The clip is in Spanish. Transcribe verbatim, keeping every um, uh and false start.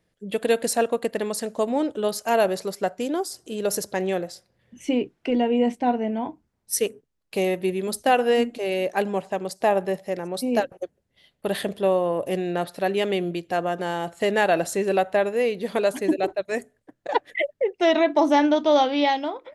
Yo creo que es algo que tenemos en común los árabes, los latinos y los españoles. Sí, que la vida es tarde, ¿no? Sí, que vivimos tarde, que almorzamos tarde, cenamos Sí, tarde. Por ejemplo, en Australia me invitaban a cenar a las seis de la tarde y yo a las seis de la tarde. estoy reposando todavía, ¿no?